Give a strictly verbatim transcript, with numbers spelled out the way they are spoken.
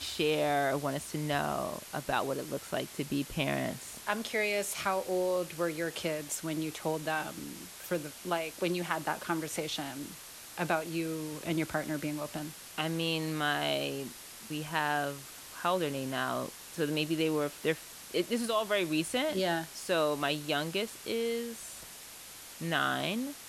share or want us to know about what it looks like to be parents? I'm curious, how old were your kids when you told them, for the like when you had that conversation about you and your partner being open? I mean, my we have how old are they now? So maybe they were they're. It, this is all very recent. Yeah. So my youngest is nine.